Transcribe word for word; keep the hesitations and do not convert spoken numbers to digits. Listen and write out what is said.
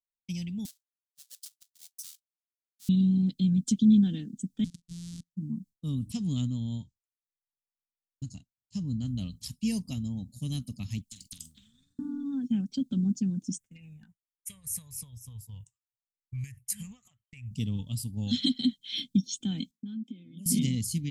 よりも、えー、え、めっちゃ気になる。絶対、うん、多分あの、なんか、多分なんだろう、タピオカの粉とか入ってると思う。ああ、じゃあちょっともちもちしてるんや。そうそうそうそうそう。めっちゃうまかったんけど、あそこ。行きたい。なんていう意味で。マジでしび